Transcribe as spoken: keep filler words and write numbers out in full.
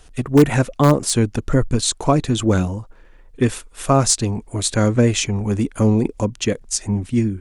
it would have answered the purpose quite as well if fasting or starvation were the only objects in view.